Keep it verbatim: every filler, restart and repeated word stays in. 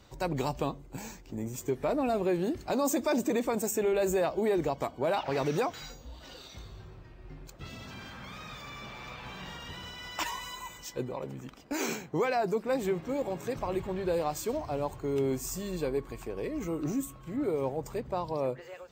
Portable grappin, qui n'existe pas dans la vraie vie. Ah non, c'est pas le téléphone, ça c'est le laser. Où il y a le grappin? Voilà, regardez bien. J'adore la musique. Voilà, donc là je peux rentrer par les conduits d'aération, alors que si j'avais préféré, je juste pu euh, rentrer par... Euh,